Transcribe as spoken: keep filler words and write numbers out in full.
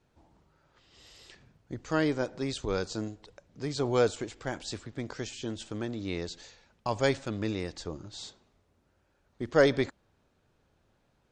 We pray that these words, and these are words which perhaps if we've been Christians for many years, are very familiar to us. We pray because